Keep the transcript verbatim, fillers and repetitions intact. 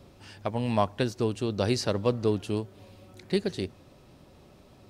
आपन मॉकटेल्स दौचु दही शरबत दौचु ठीक अच्छे।